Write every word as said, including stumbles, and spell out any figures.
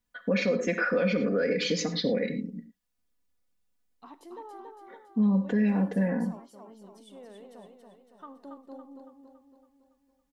我手机壳什么的也是小熊维尼。啊，真的吗？哦，对啊，我以为对啊，小熊维尼就是有一种胖嘟嘟，